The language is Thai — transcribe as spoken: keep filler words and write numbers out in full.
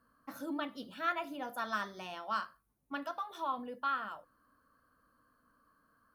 แต่คือมันอีกห้านาทีเราจะรันแล้วอะมันก็ต้องพร้อมหรือเปล่า